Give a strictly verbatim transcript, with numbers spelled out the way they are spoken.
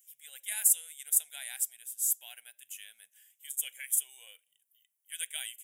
he'd be like, yeah, so, you know, some guy asked me to spot him at the gym, and he was like, hey, so, uh, you're that guy, you can